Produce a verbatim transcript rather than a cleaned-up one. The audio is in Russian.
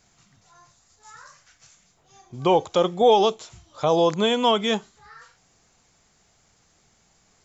доктор голод холодные ноги